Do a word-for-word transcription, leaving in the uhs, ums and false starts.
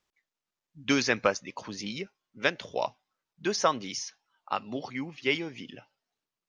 deux impasse des Crouzilles, vingt-trois, deux cent dix à Mourioux-Vieilleville